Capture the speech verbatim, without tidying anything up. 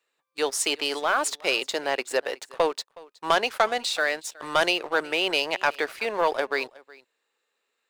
You'll see the last page in that exhibit, quote, money from insurance, money remaining after funeral arrangements.